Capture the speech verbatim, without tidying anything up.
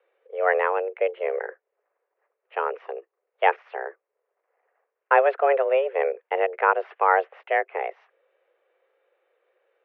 You are now in good humor. Johnson. Yes, sir. I was going to leave him and had got as far as the staircase.